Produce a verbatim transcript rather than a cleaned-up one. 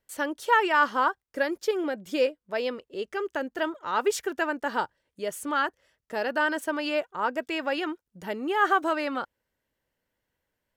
सङ्ख्यायाः क्रञ्चिङ्ग् मध्ये वयं एकं तन्त्रम् आविष्कृतवन्तः यस्मात् करदानसमये आगते वयं धन्याः भवेम।